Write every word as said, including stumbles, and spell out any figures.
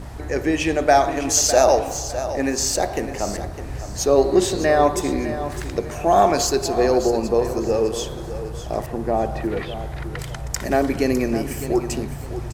a vision about himself in his second coming. So listen now to the promise that's available in both of those uh, from God to us. And I'm beginning in the fourteenth